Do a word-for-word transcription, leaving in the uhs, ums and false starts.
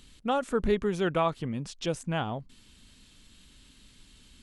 Not for papers or documents just now.